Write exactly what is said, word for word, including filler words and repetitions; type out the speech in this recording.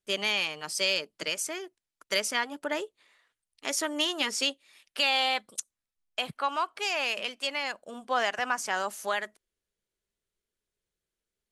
tiene, no sé, trece trece años por ahí. Es un niño, sí, que es como que él tiene un poder demasiado fuerte